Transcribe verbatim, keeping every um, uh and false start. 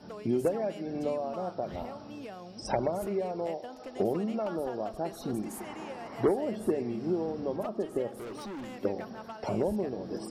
ユダヤ人のあなたがサマリアの女の私にどうして水を飲ませてほしいと頼むのです